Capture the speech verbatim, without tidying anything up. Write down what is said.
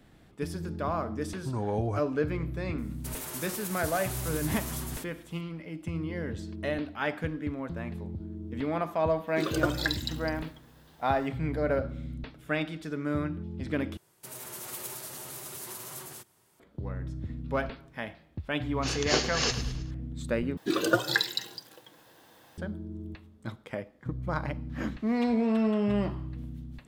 This is a dog. This is no. a living thing. This is my life for the next fifteen, eighteen years. And I couldn't be more thankful. If you want to follow Frankie on Instagram, uh, you can go to Frankie to the Moon. He's going to... Words. But, hey, Frankie, you want to say the outro? Stay you. Okay. Bye.